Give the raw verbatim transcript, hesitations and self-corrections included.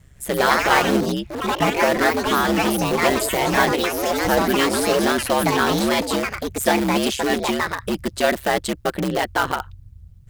सलाहकारों की मुकर्रम खान की मुगल सेना ने फरवरी सोलह सौ नानवे च संगमेश्वर च एक झड़फै च पकड़ी लैता हा।